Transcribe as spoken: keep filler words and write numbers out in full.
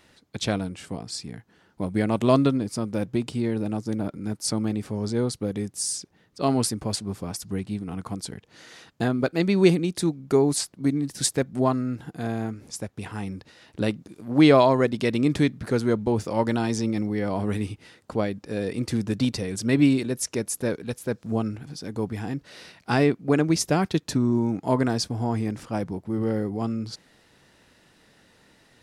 a challenge for us here. Well, we are not London. It's not that big here. There are not, not, not so many Foraseos, but it's it's almost impossible for us to break even on a concert. Um, but maybe we need to go. St- we need to step one um, step behind. Like, we are already getting into it because we are both organizing and we are already quite uh, into the details. Maybe let's get step. Let's step one uh, go behind. I when we started to organize Mohan here in Freiburg, we were one.